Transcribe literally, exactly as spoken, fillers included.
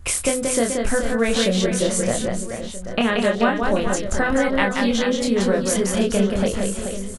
extensive perforation resistance, and at one point permanent adhesion to roots has taken place.